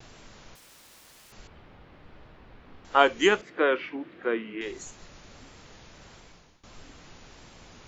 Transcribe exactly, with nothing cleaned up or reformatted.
А детская шутка есть.